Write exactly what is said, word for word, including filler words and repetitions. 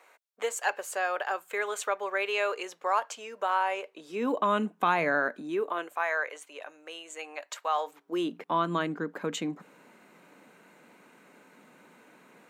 This episode of Fearless Rebel Radio is brought to you by You on Fire. You on Fire is the amazing twelve-week online group coaching program.